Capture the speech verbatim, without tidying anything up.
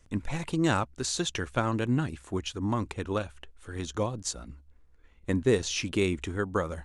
In packing up, the sister found a knife which the monk had left for his godson, and this she gave to her brother.